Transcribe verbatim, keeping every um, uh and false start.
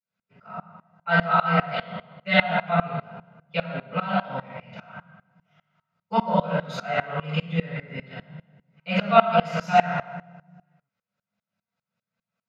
aika ajatella, tehdä valinta ja kuulla ohjeita. Koko odotusajan olikin työkyvytön, eikä palkallista sairautta.